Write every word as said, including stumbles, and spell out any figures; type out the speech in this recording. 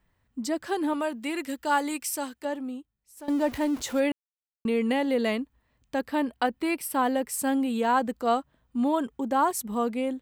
जखन हमर दीर्घकालिक सहकर्मी सङ्गठन छोड़ि देबाक निर्णय लेलनि तखन एतेक सालक सङ्ग याद कऽ मोन उदास भऽ गेल।